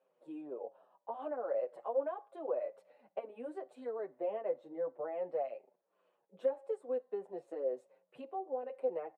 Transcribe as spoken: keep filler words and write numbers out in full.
you. Honor it, own up to it, and use it to your advantage in your branding. Just as with businesses, people want to connect